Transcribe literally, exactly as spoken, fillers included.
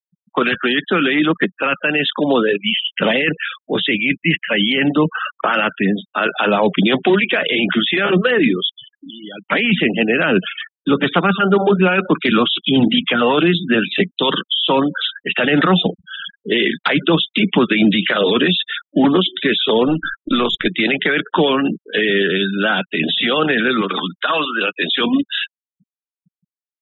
con el proyecto de ley lo que tratan es como de distraer o seguir distrayendo a la, a, a la opinión pública e inclusive a los medios y al país en general. Lo que está pasando es muy grave porque los indicadores del sector son están en rojo. Eh, hay dos tipos de indicadores, unos que son los que tienen que ver con eh, la atención, los resultados de la atención